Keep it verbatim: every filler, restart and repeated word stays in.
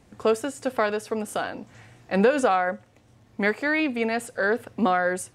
closest to farthest from the sun. And those are Mercury, Venus, Earth, Mars,